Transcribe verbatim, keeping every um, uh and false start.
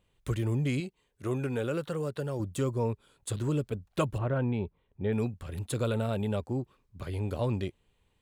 ఇప్పటి నుండి రెండు నెలల తర్వాత నా ఉద్యోగం, చదువుల పెద్ద భారాన్ని నేను భరించగలనా అని నాకు భయంగా ఉంది.